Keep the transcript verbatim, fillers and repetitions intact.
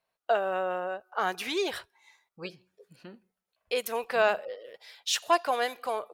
euh, induire. Oui. Mmh. Et donc, euh, je crois quand même qu'on,